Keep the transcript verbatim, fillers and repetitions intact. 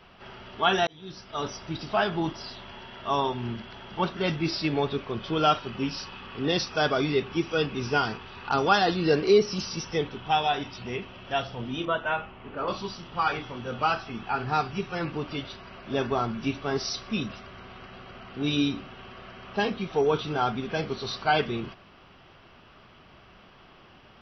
while I use a fifty-five volt um, bottled D C motor controller for this. The next time I use a different design, and while I use an A C system to power it today, that's from the inverter, you can also power it from the battery and have different voltage level and different speed. We thank you for watching our video. Thank you for subscribing.